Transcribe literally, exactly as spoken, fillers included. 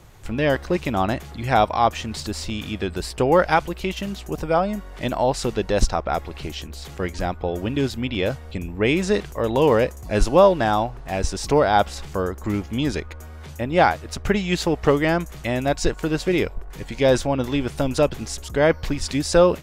From there, clicking on it, you have options to see either the store applications with the volume and also the desktop applications. For example, Windows Media, you can raise it or lower it, as well now as the store apps for Groove Music. And yeah, it's a pretty useful program, and that's it for this video. If you guys want to leave a thumbs up and subscribe, please do so.